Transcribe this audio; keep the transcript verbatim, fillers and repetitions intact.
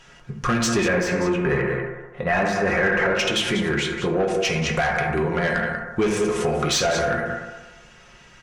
The prince did as he was bid, and as the hair touched his fingers, the wolf changed back into a mare, with the foal beside her.